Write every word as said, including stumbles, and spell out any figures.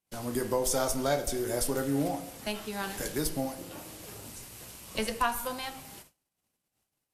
I'm going to give both sides some latitude. Ask whatever you want. Thank you, Your Honor. At this point. Is it possible, ma'am?